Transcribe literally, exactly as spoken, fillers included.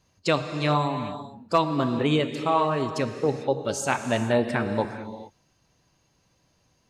chọc nhom con mình ria thôi trong phút hộp và sạc đàn nơi khẳng mục